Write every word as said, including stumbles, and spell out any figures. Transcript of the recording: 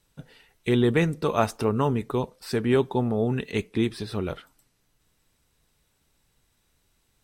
El evento astronómico se vio como un eclipse solar.